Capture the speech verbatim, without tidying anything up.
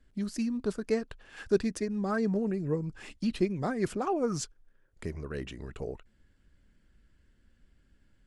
You seem to forget that it's in my morning room, eating my flowers," came the raging retort.